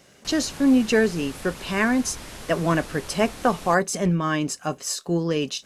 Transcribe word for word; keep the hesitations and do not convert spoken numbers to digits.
Just for New Jersey, for parents that want to protect the hearts and minds of school-aged